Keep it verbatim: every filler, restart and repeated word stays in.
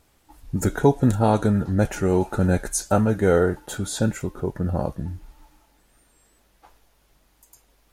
The Copenhagen Metro connects Amager to central Copenhagen.